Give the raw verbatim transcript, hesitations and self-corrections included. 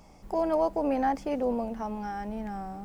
กูนึกว่ากูมีหน้าที่ดูมึงทำงานนี่นะ